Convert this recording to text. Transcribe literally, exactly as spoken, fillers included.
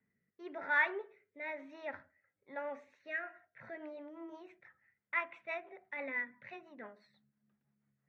Ibrahim Nasir, l'ancien Premier ministre, accède à la présidence.